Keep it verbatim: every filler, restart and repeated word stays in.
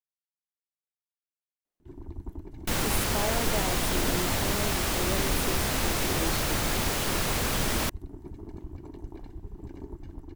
spiral galaxy in the